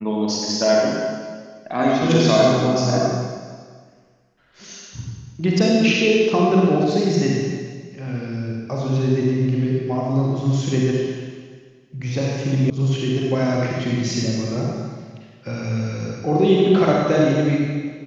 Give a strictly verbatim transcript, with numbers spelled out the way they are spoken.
olmasını isterdim. Yani şöyle sahip olmak isterdim. Geçen işte Thunderbolts'u izledim. Ee, az önce dediğim gibi Marvel'ın uzun süredir güzel film, uzun süredir bayağı kötüydü sinemada. Ee, orada yeni bir karakter, yeni bir